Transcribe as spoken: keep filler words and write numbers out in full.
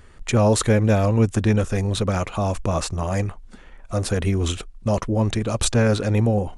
Charles came down with the dinner things about half past nine, and said he was not wanted upstairs any more.